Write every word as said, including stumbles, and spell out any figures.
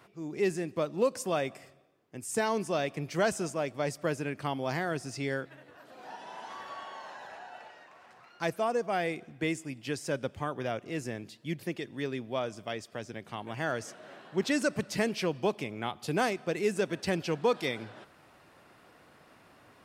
who isn't but looks like and sounds like and dresses like Vice President Kamala Harris is here. I thought if I basically just said the part without isn't, you'd think it really was Vice President Kamala Harris, which is a potential booking, not tonight, but is a potential booking.